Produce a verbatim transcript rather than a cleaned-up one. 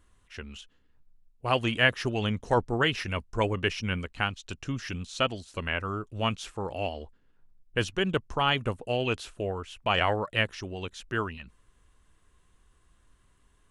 while the actual incorporation of prohibition in the Constitution settles the matter once for all, has been deprived of all its force by our actual experience.